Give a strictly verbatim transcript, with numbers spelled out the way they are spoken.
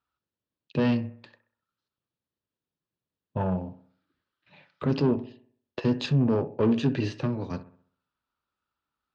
땡. 어. 그래도 대충 뭐 얼추 비슷한 것 같.